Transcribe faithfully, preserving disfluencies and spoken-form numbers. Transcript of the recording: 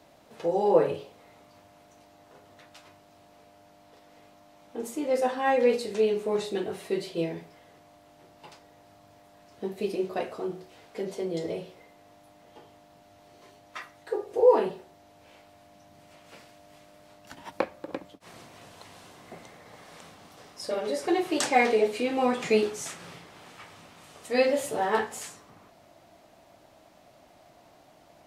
boy. And see, there's a high rate of reinforcement of food here. I'm feeding quite con continually. Good boy. So I'm just going to feed Herdy a few more treats through the slats.